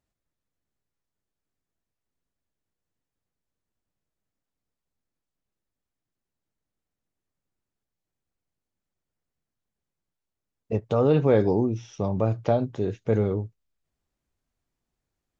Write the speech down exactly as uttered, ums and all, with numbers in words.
De todo el juego, uy, son bastantes, pero